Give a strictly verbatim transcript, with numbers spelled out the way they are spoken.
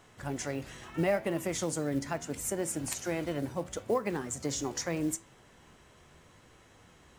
country. American officials are in touch with citizens stranded and hope to organize additional trains.